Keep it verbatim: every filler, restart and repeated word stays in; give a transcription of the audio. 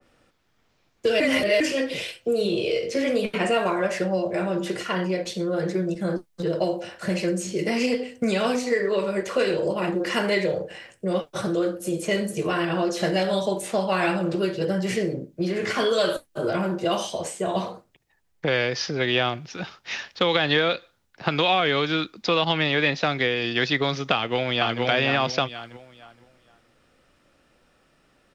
对对对，就是你，就是你还在玩儿的时候，然后你去看这些评论，就是你可能觉得哦很生气，但是你要是如果说是退游的话，你就看那种那种很多几千几万，然后全在问候策划，然后你就会觉得就是你你就是看乐子的，然后你比较好笑。对，是这个样子。就我感觉很多二游就做到后面有点像给游戏公司打工一样，你白天要上